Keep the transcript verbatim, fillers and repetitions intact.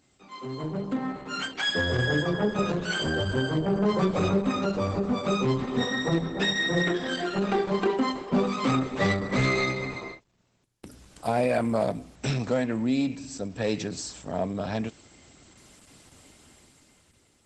I am uh, going to read some pages from uh, Henderson.